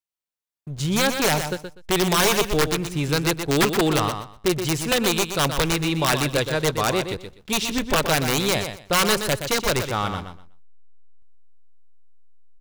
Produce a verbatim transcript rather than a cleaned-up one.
जि'यां के अस तिमाही रिपोर्टिंग सीजन दे कोल-कोल आं ते जिसलै मिगी कंपनी दी माली दशा दे बारे च किश बी पता नेईं ऐ तां में सच्चैं परेशान आं।